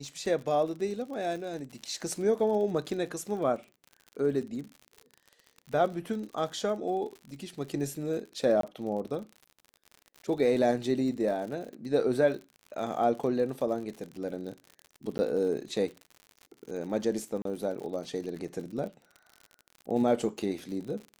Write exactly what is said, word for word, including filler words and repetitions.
Hiçbir şeye bağlı değil ama yani hani dikiş kısmı yok ama o makine kısmı var. Öyle diyeyim. Ben bütün akşam o dikiş makinesini şey yaptım orada. Çok eğlenceliydi yani. Bir de özel a, alkollerini falan getirdiler hani. Bu da e, şey e, Macaristan'a özel olan şeyleri getirdiler. Onlar çok keyifliydi.